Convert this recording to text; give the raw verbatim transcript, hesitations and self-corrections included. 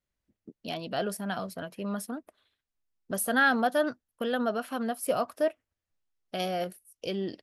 يعني بقاله سنة او سنتين مثلا. بس انا عامة كل ما بفهم نفسي اكتر، آه،